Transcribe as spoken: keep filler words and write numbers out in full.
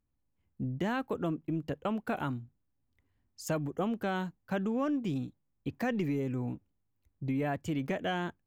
daa ko ɗom ɗimta ɗomka am sabu ɗomka kadu wondi e kadi weelo ndu yaatiri gaɗa